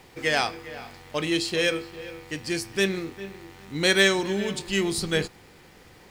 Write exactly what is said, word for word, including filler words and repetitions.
गया और ये शेर कि जिस दिन मेरे उरूज की उसने